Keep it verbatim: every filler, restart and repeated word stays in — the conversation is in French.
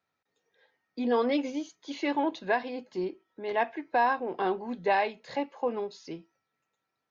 Il en existe différentes variétés, mais la plupart ont un goût d'ail très prononcé.